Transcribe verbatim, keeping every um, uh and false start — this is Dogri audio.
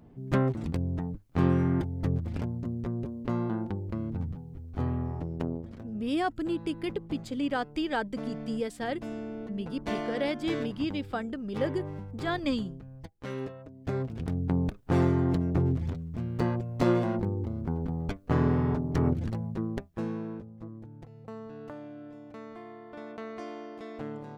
में अपनी टिकट पिछली राती रद्द कीती ऐ, सर। मिगी फिकर ऐ जे मिगी रिफंड मिलग जां नेईं।